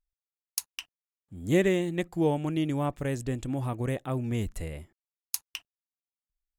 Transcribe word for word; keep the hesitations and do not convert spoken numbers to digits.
Nyeri nĩkuo munini wa President Muhagũre aumĩte.